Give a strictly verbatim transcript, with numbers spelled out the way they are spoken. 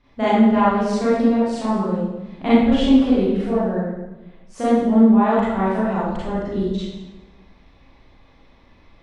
Then Valley, striking out strongly, and pushing Kitty before her, sent one wild cry for help toward the beach.